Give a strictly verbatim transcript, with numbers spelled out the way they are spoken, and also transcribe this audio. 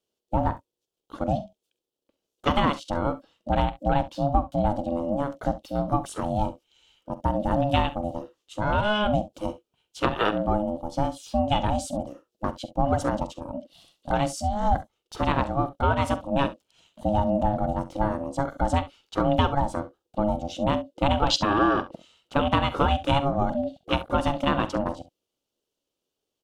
여가 거래 다들 아시죠? 노래, 노래 두 곡 들려드리면요 그 두 곡 사이에 어떤 연결고리가 저 밑에 잘 안 보이는 곳에 숨겨져 있습니다. 마치 보물상자처럼 노래 쓱 찾아가지고 꺼내서 보면 그 연결고리가 들어가면서 그것을 정답으로 해서 보내주시면 되는 것이다. 정답의 거의 대부분 백 퍼센트나 마찬가지.